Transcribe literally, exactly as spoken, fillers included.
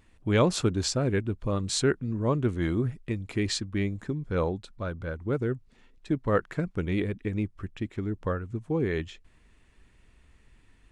We also decided upon certain rendezvous in case of being compelled by bad weather to part company at any particular part of the voyage.